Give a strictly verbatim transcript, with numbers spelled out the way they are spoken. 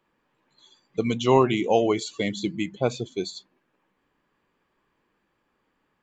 The majority always claims to be pacifist.